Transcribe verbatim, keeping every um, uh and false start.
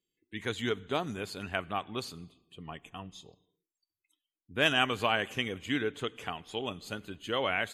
because you have done this and have not listened to my counsel. Then Amaziah king of Judah took counsel and sent to Joash